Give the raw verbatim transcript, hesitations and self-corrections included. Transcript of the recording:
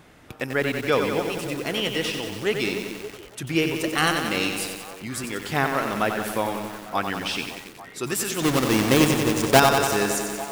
and ready to go. You won't need to do any additional rigging to be able to animate using your camera and the microphone on your machine. So this is really one of the amazing things about this is